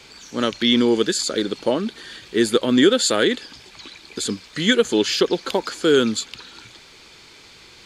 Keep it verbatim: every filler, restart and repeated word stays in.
when I've been over this side of the pond is that on the other side there's some beautiful shuttlecock ferns.